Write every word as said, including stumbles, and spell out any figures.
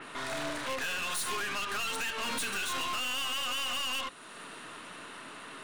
Ten swój ma każdy, on czy też ona.